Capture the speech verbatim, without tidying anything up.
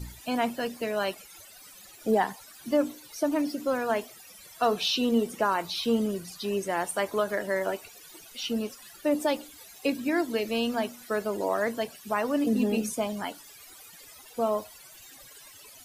And I feel like they're like, yeah, they're, sometimes people are like, oh, she needs God, she needs Jesus, like, look at her, like, she needs, but it's like, if you're living, like, for the Lord, like, why wouldn't mm-hmm. you be saying, like, well,